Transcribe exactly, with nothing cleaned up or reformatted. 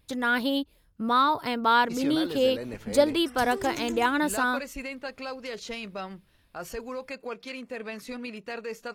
नाहे, माउ ऐं ॿार ॿिन्ही खे जल्दी परख ऐं ॼाण सां